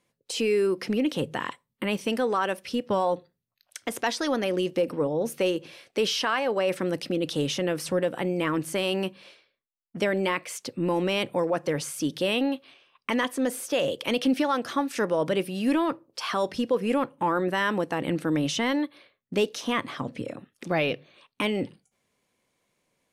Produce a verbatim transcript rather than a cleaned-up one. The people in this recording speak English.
to communicate that. And I think a lot of people, especially when they leave big roles, they they shy away from the communication of sort of announcing their next moment or what they're seeking. And that's a mistake. And it can feel uncomfortable. But if you don't tell people, if you don't arm them with that information, they can't help you. Right. And